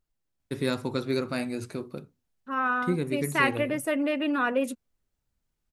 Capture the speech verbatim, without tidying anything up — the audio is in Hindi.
फिर यार फोकस भी कर पाएंगे इसके ऊपर। हाँ, ठीक है, फिर वीकेंड सही सैटरडे रहेगा। संडे भी नॉलेज